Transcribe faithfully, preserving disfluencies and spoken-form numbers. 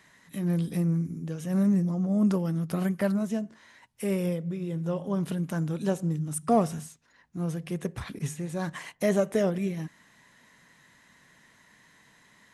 en el, en, ya sea en el mismo mundo o en otra reencarnación, eh, viviendo o enfrentando las mismas cosas. No sé qué te parece esa, esa teoría.